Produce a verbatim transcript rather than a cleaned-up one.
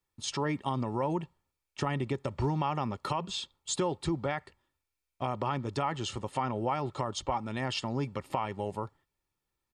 straight on the road, trying to get the broom out on the Cubs. Still two back uh, behind the Dodgers for the final wild card spot in the National League, but five over.